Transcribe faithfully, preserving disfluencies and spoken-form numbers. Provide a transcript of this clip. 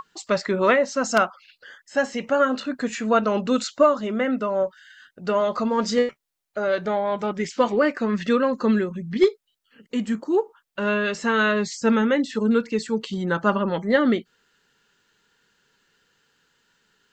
parce que ouais, ça, ça, ça, c'est pas un truc que tu vois dans d'autres sports et même dans, dans, comment dire, euh, dans, dans des sports, ouais, comme violents, comme le rugby. Et du coup, euh, ça, ça m'amène sur une autre question qui n'a pas vraiment de lien, mais